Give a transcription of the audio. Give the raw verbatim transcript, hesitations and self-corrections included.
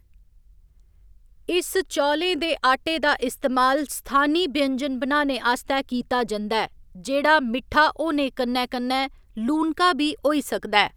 इस चौलें दे आटे दा इस्तेमाल स्थानी व्यंजन बनाने आस्तै कीता जंदा ऐ जेह्‌ड़ा मिट्ठा होने कन्नै कन्नै लूनका बी होई सकदा ऐ।